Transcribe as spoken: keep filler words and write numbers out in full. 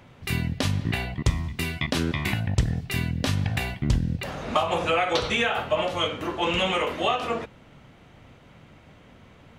Vamos de largo el día, vamos con el grupo número cuatro.